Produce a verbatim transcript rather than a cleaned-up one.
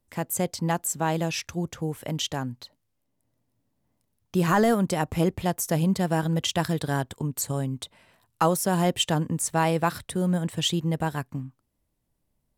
K Z Natzweiler-Struthof entstand. Die Halle und der Appellplatz dahinter waren mit Stacheldraht umzäunt. Außerhalb standen zwei Wachtürme und verschiedene Baracken.